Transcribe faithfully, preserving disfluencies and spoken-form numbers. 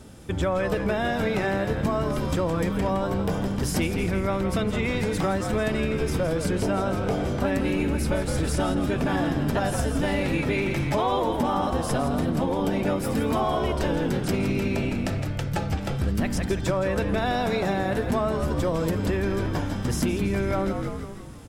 The joy that Mary had, it was the joy of one, to see her own son Jesus Christ when he was first her son. When he was first her son, good man, blessed may be. Oh, Father, Son, and Holy Ghost through all eternity. The next good joy that Mary had, it was the joy of two, to see her own